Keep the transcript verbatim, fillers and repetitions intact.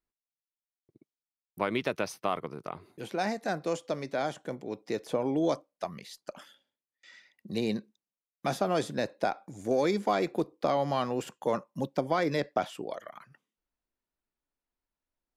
Vai mitä tässä tarkoitetaan? Jos lähdetään tuosta, mitä äsken puhuttiin, että se on luottamista, niin mä sanoisin, että voi vaikuttaa omaan uskoon, mutta vain epäsuoraan.